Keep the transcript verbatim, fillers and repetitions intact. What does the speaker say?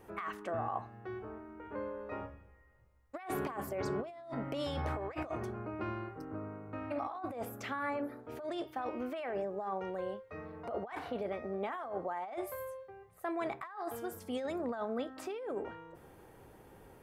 after all. Trespassers will be prickled. During all this time, Philippe felt very lonely, but what he didn't know was someone else was feeling lonely too.